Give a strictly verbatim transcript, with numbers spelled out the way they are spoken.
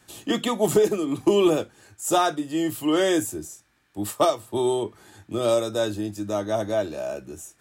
E o que o governo Lula sabe de influências? Por favor, não é hora da gente dar gargalhadas.